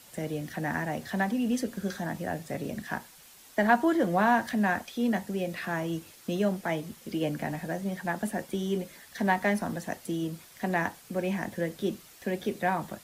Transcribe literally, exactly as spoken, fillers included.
จะเรียนคณะอะไรคณะที่ดีที่สุดก็คือคณะที่เราจะเรียนค่ะแต่ถ้าพูดถึงว่าคณะที่นักเรียนไทยนิยมไปเรียนกันนะคะก็จะเป็นคณะภาษาจีนคณะการสอนภาษาจีนคณะบริหารธุรกิจธุรกิจระหว่าง